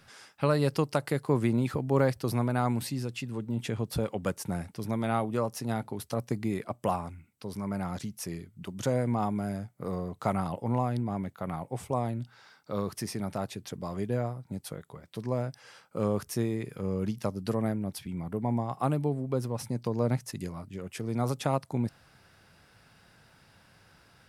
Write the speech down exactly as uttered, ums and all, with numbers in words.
Hele, je to tak jako v jiných oborech, to znamená, musí začít od něčeho, co je obecné. To znamená udělat si nějakou strategii a plán. To znamená říci, dobře, máme uh, kanál online, máme kanál offline, uh, chci si natáčet třeba videa, něco jako je tohle, uh, chci uh, lítat dronem nad svýma domama, anebo vůbec vlastně tohle nechci dělat. Že? Čili na začátku my